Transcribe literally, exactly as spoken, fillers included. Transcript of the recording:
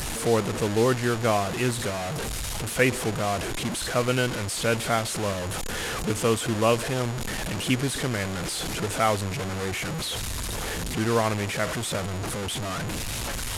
For that the Lord your God is God, the faithful God who keeps covenant and steadfast love with those who love him and keep his commandments to a thousand generations. Deuteronomy chapter seven, verse nine.